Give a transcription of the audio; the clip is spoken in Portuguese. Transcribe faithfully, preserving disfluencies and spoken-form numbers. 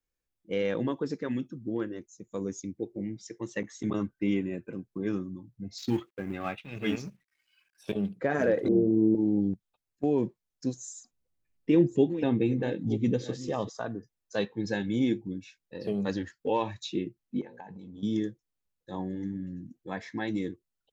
É uma coisa que é muito boa, né, que você falou assim, pô, como você consegue se manter, né, tranquilo, não, não surta, né, eu acho que foi isso. Uhum. Sim. Cara, eu, pô, tu s- ter um pouco também da, de vida social, sabe? Sair com os amigos, é, Sim. fazer um esporte, ir à academia. Então, eu acho maneiro.